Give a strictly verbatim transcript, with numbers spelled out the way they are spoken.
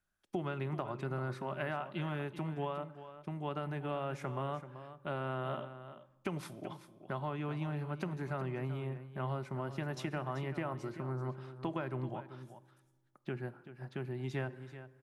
部门领导就在那说，哎呀，因为中国中国的那个什么呃政府，然后又因为什么政治上的原因，然后什么现在汽车行业这样子，什么什么都怪中国，就是就是一些